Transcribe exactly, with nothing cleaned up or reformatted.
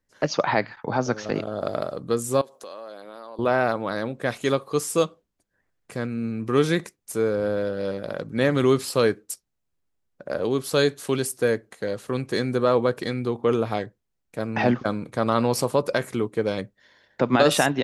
أسوأ حاجة وحظك سيء. آه بالظبط. اه يعني انا والله يعني ممكن احكي لك قصة. كان بروجكت آه بنعمل ويب سايت. آه ويب سايت فول ستاك، آه فرونت اند بقى وباك اند وكل حاجة. كان حلو. كان كان عن وصفات اكل وكده يعني. طب معلش، بس عندي